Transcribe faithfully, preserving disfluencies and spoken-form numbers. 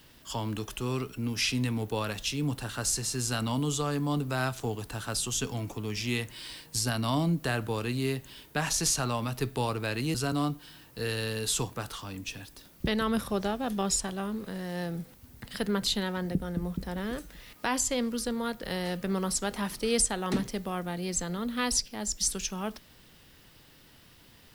خانم دکتر نوشین مبارکی، متخصص زنان و زایمان و فوق تخصص انکولوژی زنان، درباره بحث سلامت باروری زنان صحبت خواهیم کرد. به نام خدا و با سلام خدمت شنوندگان محترم. بحث امروز ما به مناسبت هفته سلامت باروری زنان هست که از بیست و چهار